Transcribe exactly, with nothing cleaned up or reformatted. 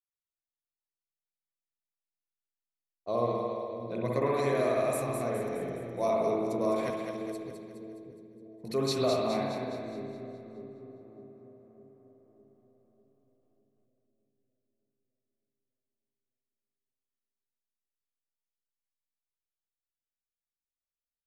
اه، المكرونة هي أسهل حاجة تقريبا، وع- وبتبقى حلوة بالنسبة لي. ما تقولش لا معايا.